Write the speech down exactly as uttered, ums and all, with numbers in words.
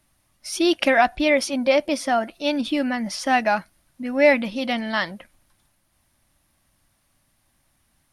Seeker appears in the episode "Inhumans Saga: Beware the Hidden Land".